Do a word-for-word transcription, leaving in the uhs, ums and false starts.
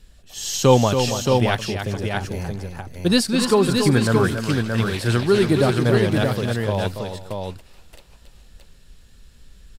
so much, so, much, so the actual much, things, the actual things that happen. But this this, this goes with human memory. Human memory. There's a really good documentary on Netflix called.